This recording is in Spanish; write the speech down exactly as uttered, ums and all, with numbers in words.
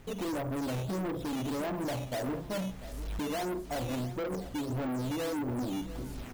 que las relaciones entre ambas parejas se van a romper irremediablemente.